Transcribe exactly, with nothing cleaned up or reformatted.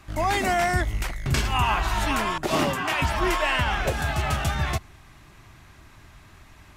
Pointer! Ah, shoot! Oh, nice rebound!